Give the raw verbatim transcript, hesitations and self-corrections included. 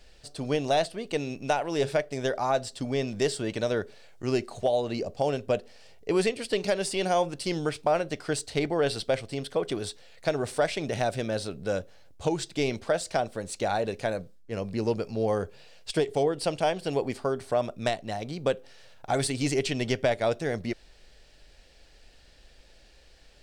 to win last week and not really affecting their odds to win this week. Another really quality opponent. But it was interesting kind of seeing how the team responded to Chris Tabor as a special teams coach. It was kind of refreshing to have him as a, the post-game press conference guy to kind of, you know, be a little bit more straightforward sometimes than what we've heard from Matt Nagy. But obviously he's itching to get back out there and be